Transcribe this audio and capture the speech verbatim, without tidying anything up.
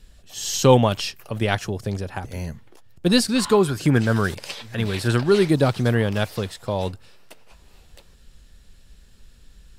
so much of the actual things that happen. Damn. But this this goes with human memory. Anyways, there's a really good documentary on Netflix called